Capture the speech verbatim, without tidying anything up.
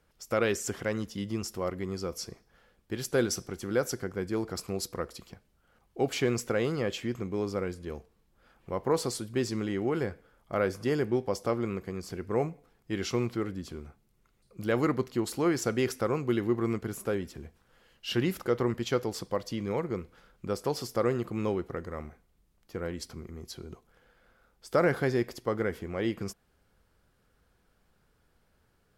стараясь сохранить единство организации, перестали сопротивляться, когда дело коснулось практики. Общее настроение, очевидно, было за раздел. Вопрос о судьбе земли и воли, о разделе был поставлен, наконец, ребром и решен утвердительно. Для выработки условий с обеих сторон были выбраны представители. Шрифт, которым печатался партийный орган, достался сторонникам новой программы. Террористам имеется в виду. Старая хозяйка типографии Мария Константиновна